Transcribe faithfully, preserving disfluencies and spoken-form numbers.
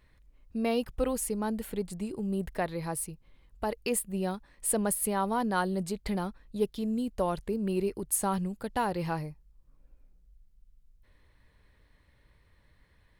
ਮੈਂ ਇੱਕ ਭਰੋਸੇਮੰਦ ਫਰਿੱਜ ਦੀ ਉਮੀਦ ਕਰ ਰਿਹਾ ਸੀ, ਪਰ ਇਸ ਦੀਆਂ ਸਮੱਸਿਆਵਾਂ ਨਾਲ ਨਜਿੱਠਣਾ ਯਕੀਨੀ ਤੌਰ 'ਤੇ ਮੇਰੇ ਉਤਸ਼ਾਹ ਨੂੰ ਘਟਾ ਰਿਹਾ ਹੈ।